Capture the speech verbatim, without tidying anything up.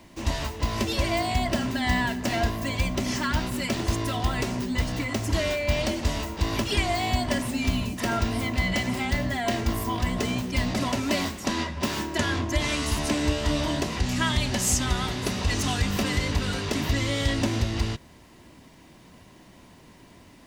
Jeder merkt, der Wind hat sich deutlich gedreht. Jeder sieht am Himmel den hellen, feurigen Komet. Dann denkst du, keine Chance, der Teufel wird gewinnen.